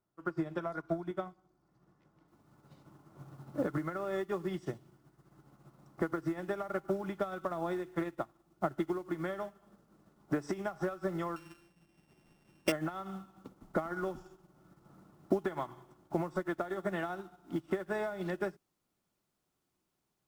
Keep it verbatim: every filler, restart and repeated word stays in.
el presidente de la República. El primero de ellos dice que el presidente de la República del Paraguay decreta, artículo primero, desígnase al señor Hernán Carlos Uteman como secretario general y jefe de gabinete